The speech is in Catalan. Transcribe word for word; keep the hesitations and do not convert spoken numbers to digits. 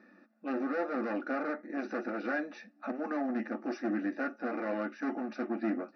La durada del càrrec és de tres anys amb una única possibilitat de reelecció consecutiva.